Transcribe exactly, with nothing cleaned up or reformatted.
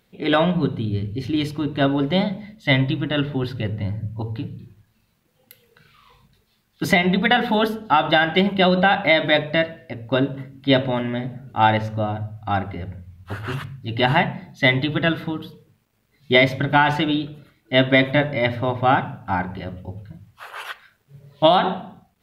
Along होती है, इसलिए इसको क्या बोलते हैं, सेंट्रीपिटल फोर्स कहते हैं। ओके, तो सेंट्रीपिटल फोर्स आप जानते हैं क्या होता है, एफ वेक्टर इक्वल के अपॉन में are square are cap. Okay, ये क्या है, सेंट्रीपिटल फोर्स, या इस प्रकार से भी F vector F of are are cap. Okay, और